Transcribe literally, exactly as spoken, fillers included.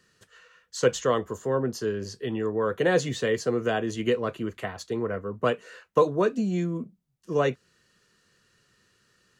such strong performances in your work. And as you say, some of that is you get lucky with casting, whatever. But but what do you like?